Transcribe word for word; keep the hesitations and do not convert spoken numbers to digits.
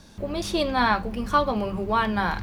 กูไม่ชินอ่ะกูกินข้าวกับมึงทุกวันอ่ะ